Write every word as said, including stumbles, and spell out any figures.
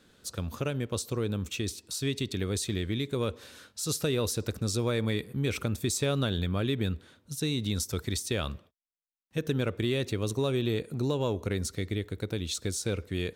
В храме, построенном в честь святителя Василия Великого, состоялся так называемый межконфессиональный молебен за единство христиан. Это мероприятие возглавили глава Украинской греко-католической церкви